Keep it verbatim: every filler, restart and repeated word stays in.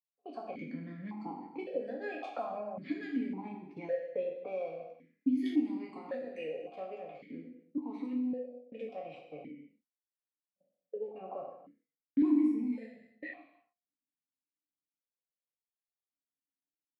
かけてかな、なんか結構長い期間花火を毎日やっていて、湖の上から花火を打ち上げるんですよ。なんかそれも見れたりして、すごく良かった。そうですね。